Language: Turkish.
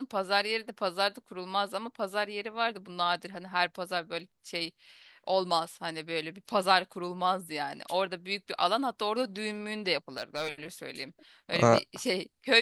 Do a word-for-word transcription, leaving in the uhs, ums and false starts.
Pazar yeri de pazarda kurulmaz ama pazar yeri vardı. Bu nadir, hani her pazar böyle şey olmaz. Hani böyle bir pazar kurulmaz yani. Orada büyük bir alan, hatta orada düğün müğün de yapılırdı, öyle söyleyeyim. Öyle Ha, bir şey, köy